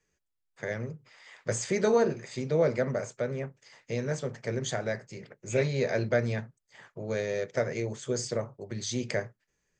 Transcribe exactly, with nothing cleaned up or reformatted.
فاهمني؟ بس في دول في دول جنب اسبانيا، هي الناس ما بتتكلمش عليها كتير، زي البانيا وبتاع ايه وسويسرا وبلجيكا.